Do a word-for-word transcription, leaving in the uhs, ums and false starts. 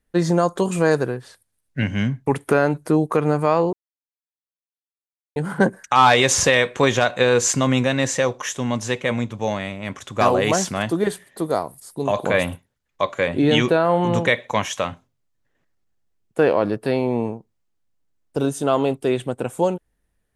original de Torres Vedras. Uhum. Portanto, o Carnaval. Ah, esse é, pois já, eh, se não me engano, esse é o que costumam dizer que é muito bom em, em É Portugal, o é mais isso, não é? português de Portugal, segundo Ok, consta. ok. E E o, do que então, é que consta? tem, olha, tem tradicionalmente tem as matrafonas,